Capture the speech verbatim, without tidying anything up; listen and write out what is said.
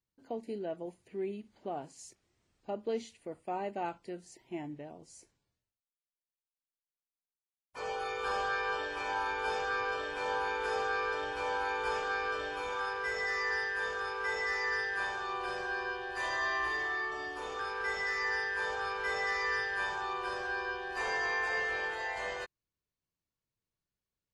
Difficulty level three plus, published for five octaves handbells.